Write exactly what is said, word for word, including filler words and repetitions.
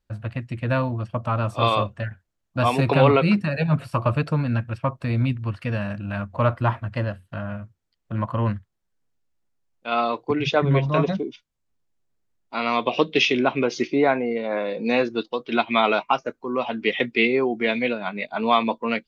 سباكيتي كده وبتحط عليها صلصة اه وبتاع. اه بس ممكن اقول كان في لك. تقريبا في ثقافتهم انك بتحط ميت بول كده، كرات لحمة كده في في المكرونة. آه كل شعب الموضوع بيختلف ده. في... انا ما بحطش اللحمه، بس في يعني آه ناس بتحط اللحمه على حسب كل واحد بيحب ايه وبيعملها، يعني انواع مكرونه